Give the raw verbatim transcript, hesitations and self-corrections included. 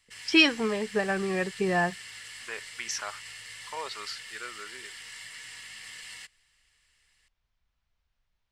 Chismes de la universidad. De visajosos, quieres decir.